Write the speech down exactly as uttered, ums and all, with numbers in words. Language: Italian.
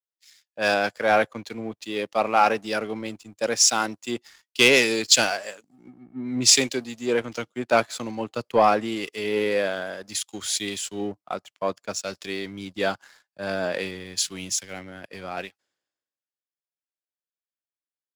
ehm, creare contenuti e parlare di argomenti interessanti che, cioè, mhmm, mi sento di dire con tranquillità che sono molto attuali e, ehm, discussi su altri podcast, altri media, ehm, e su Instagram e vari.